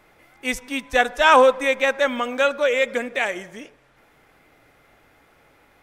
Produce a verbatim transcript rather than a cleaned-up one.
इसकी चर्चा होती है, कहते हैं मंगल को एक घंटे आई थी,